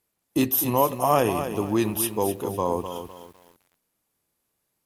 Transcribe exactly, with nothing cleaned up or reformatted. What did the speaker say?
It's not I the wind spoke about.